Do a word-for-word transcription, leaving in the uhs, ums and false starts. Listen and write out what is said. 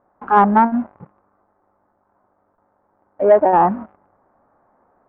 makanan, iya kan?